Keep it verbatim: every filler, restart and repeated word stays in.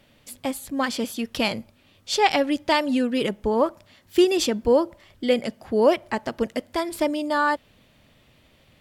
as much as you can. Share every time you read a book, finish a book, learn a quote ataupun attend seminar.